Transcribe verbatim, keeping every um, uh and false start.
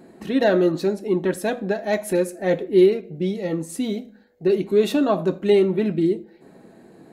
three dimensions intercept the axes at A, B and C, the equation of the plane will be